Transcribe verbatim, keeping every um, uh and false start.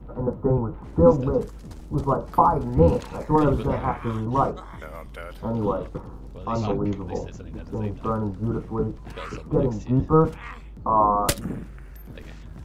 and the thing was still lit. It was like five minutes. I thought I was gonna have to relight. No, I'm dead. Anyway, well, unbelievable. This thing's burning beautifully. It's getting deeper. Uh,